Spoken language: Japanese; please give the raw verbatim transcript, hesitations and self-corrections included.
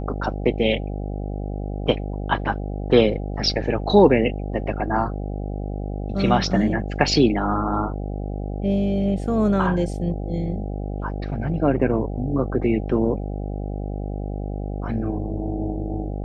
服買ってて、で、当たって、確かそれは神戸だったかな。行きましたね。懐かしいな。えー、そうなんですね。あとは何があるだろう。音楽で言うと、あのー